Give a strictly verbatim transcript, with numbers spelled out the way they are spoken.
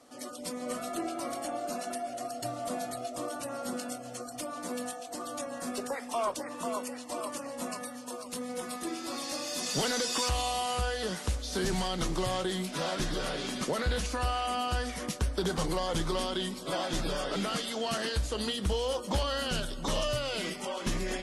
When I cry, say man I'm glady, glady, glady. When I try, they dip and glady, glady, glady, glady. And now you want hits on me, boy? Go ahead, go ahead.